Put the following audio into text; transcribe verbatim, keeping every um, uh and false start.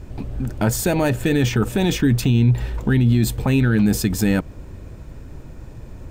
a semi-finish or finish routine, we're going to use planer in this example.